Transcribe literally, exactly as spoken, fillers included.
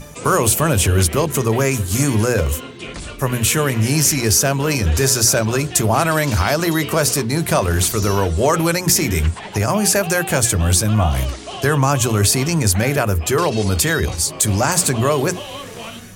Burrow's furniture is built for the way you live. From ensuring easy assembly and disassembly to honoring highly requested new colors for their award-winning seating, they always have their customers in mind. Their modular seating is made out of durable materials to last and grow with